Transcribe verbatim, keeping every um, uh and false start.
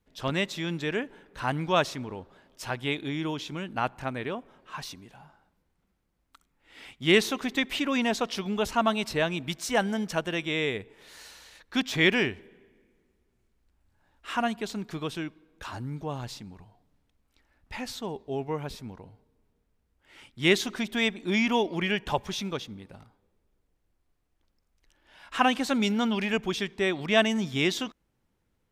전에 지은 죄를 간구하심으로 자기의 의로우심을 나타내려 하심이라. 예수 그리스도의 피로 인해서 죽음과 사망의 재앙이 믿지 않는 자들에게 그 죄를 하나님께서는 그것을 간과하심으로, 패스오버 하심으로 예수 그리스도의 의로 우리를 덮으신 것입니다. 하나님께서 믿는 우리를 보실 때 우리 안에 있는 예수